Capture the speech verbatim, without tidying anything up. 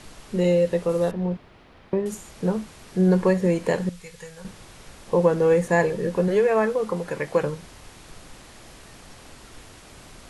de recordar mucho, pues, ¿no? No puedes evitar sentirte, ¿no? O cuando ves algo. Cuando yo veo algo, como que recuerdo.